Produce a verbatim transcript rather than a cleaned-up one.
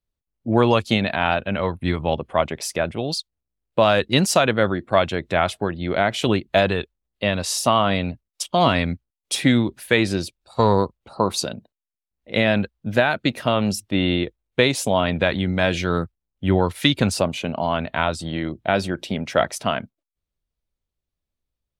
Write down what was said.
we're looking at an overview of all the project schedules. But inside of every project dashboard, you actually edit and assign time to phases per person. And that becomes the baseline that you measure your fee consumption on as you as your team tracks time.